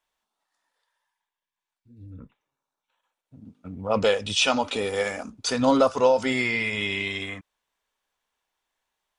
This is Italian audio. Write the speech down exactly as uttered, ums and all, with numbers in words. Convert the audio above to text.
Mm. Vabbè, diciamo che se non la provi